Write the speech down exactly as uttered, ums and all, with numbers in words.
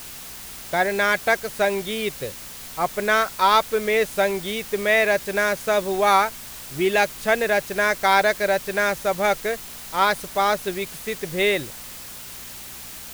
कर्नाटक सङ्गीत अपना आपमे सङ्गीतमय रचनासभ वा विलक्षण रचनाकारक रचनासभक आसपास विकसित भेल।